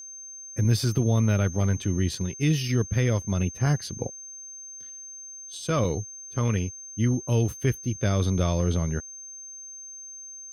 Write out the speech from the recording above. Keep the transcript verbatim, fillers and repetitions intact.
and this is the one that I've run into recently, is your payoff money taxable? So, Tony, you owe fifty thousand dollars on your